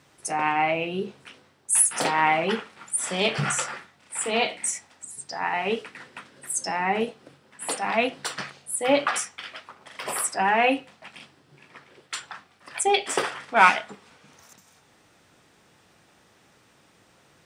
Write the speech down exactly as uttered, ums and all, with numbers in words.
stay, stay, sit, sit, stay, stay, stay, sit, stay, sit. Right.